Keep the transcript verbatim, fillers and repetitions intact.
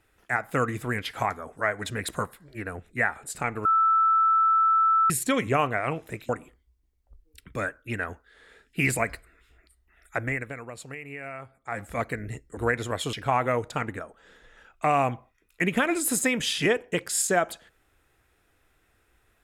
at thirty-three in Chicago, right? Which makes perfect, you know, yeah, it's time to. Re- he's still young. I don't think forty, but you know, he's like, I main event of WrestleMania. I fucking greatest wrestler in Chicago. Time to go. Um, and he kind of does the same shit, except